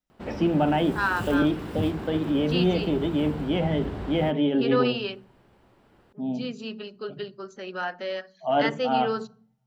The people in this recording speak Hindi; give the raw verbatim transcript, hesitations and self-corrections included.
सीन बनाई। हाँ, तो हाँ। ये तो, तो ये जी, भी है कि ये ये है ये है रियल हीरो ही है। जी, जी, बिल्कुल, बिल्कुल सही बात है। और ऐसे आ, हीरोज़